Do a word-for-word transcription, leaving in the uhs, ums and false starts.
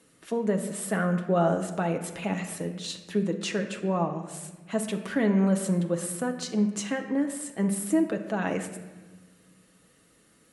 Full as the sound was by its passage through the church walls, Hester Prynne listened with such intentness and sympathized